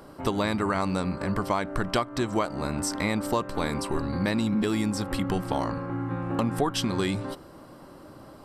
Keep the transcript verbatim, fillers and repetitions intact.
the land around them and provide productive wetlands and floodplains where many millions of people farm. Unfortunately,